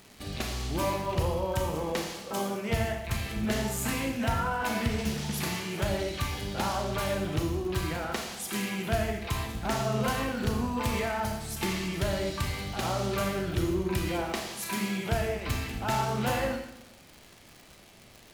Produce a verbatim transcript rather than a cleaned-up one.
Wow, on je mezi námi, zpívej, aleluja, zpívej, aleluja, zpívej, aleluja, zpívej, aleluja.